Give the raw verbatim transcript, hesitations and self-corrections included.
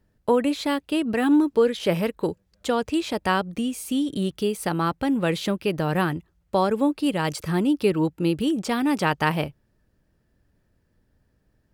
ओडिशा के ब्रह्मपुर शहर को चौथी शताब्दी सी ई के समापन वर्षों के दौरान पौरवों की राजधानी के रूप में भी जाना जाता है।